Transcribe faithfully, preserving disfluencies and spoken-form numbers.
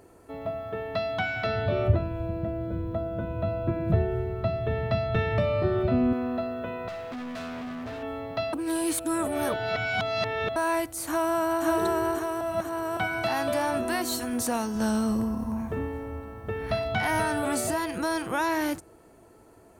And ambitions are low, and resentment rides